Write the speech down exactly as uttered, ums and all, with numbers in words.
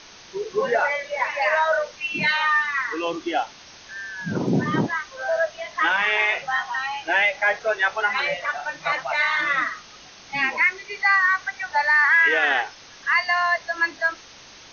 Rupiah. Sepuluh rupiah. Naik, naik kaconnya apa namanya? Kampung kaca. Ya, kami juga apa juga lah. Iya. Halo teman-teman.